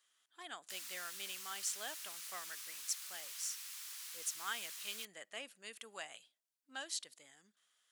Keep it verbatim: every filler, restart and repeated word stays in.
I don't think there are many mice left on Farmer Green's place. It's my opinion that they've moved away, most of them.